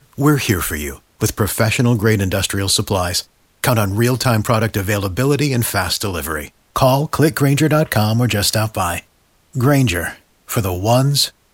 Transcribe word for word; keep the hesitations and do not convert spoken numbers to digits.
We're here for you with professional-grade industrial supplies. Count on real-time product availability and fast delivery. Call, click Grainger dot com, or just stop by. Grainger, for the ones